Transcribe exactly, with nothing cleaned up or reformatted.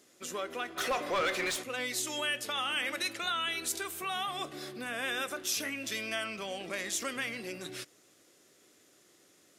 Work like clockwork in this place where time declines to flow, never changing and always remaining.